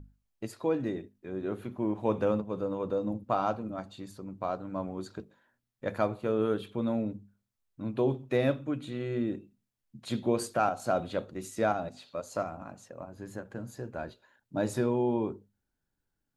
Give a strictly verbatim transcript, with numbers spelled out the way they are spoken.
escolher. Eu, eu fico rodando, rodando, rodando, não paro no artista, não paro numa música. E acaba que eu, tipo, não, não dou o tempo de, de gostar, sabe? De apreciar, de passar, ah, sei lá, às vezes é até ansiedade. Mas eu,